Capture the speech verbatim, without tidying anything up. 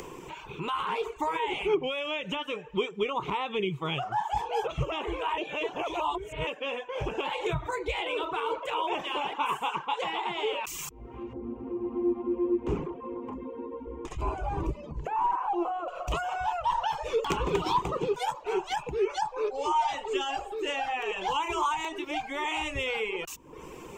My friend! Wait, wait, Justin, we, we don't have any friends. And you're forgetting about donuts! Damn! What, Justin? Why do I have to be Granny?